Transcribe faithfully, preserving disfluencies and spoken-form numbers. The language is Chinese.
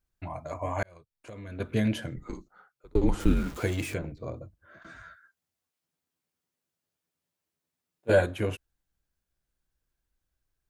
码的话，还有专门的编程课都是可以选择的。对，就是